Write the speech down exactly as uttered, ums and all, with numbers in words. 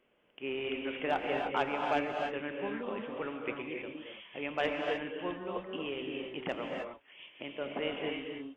que nos queda, había un barecito en el pueblo, es un pueblo muy pequeñito, había un barecito en el pueblo y, el, y cerró. Entonces el,